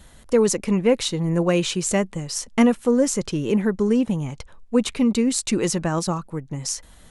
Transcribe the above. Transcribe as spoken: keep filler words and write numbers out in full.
There was a conviction in the way she said this, and a felicity in her believing it, which conduced to Isabel's awkwardness.